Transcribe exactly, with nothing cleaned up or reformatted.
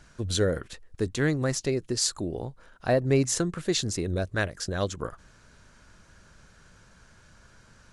observed that during my stay at this school, I had made some proficiency in mathematics and algebra.